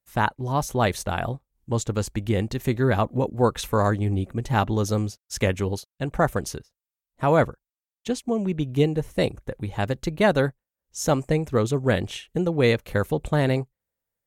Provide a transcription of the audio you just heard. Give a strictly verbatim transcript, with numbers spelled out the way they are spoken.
fat loss lifestyle, most of us begin to figure out what works for our unique metabolisms, schedules, and preferences. However, just when we begin to think that we have it together, something throws a wrench in the way of careful planning,